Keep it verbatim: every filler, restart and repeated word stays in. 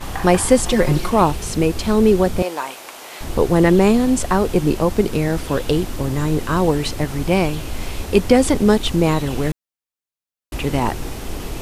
My sister and Crofts may tell me what they like, but when a man's out in the open air for eight or nine hours every day, it doesn't much matter where after that.